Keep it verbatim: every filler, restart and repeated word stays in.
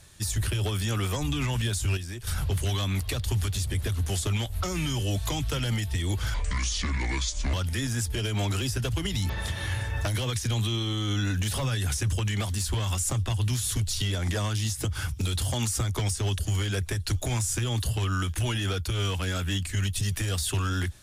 Sucré revient le vingt-deux janvier à Cerisay. Au programme, quatre petits spectacles pour seulement un euro. Quant à la météo, le ciel restera désespérément gris cet après-midi. Un grave accident de, du travail s'est produit mardi soir à Saint-Pardoux-Soutier. Un garagiste de trente-cinq ans s'est retrouvé la tête coincée entre le pont élévateur et un véhicule utilitaire sur le